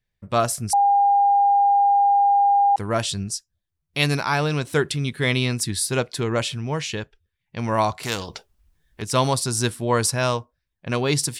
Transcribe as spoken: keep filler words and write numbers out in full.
bus and the Russians, and an island with thirteen Ukrainians who stood up to a Russian warship and were all killed. It's almost as if war is hell and a waste of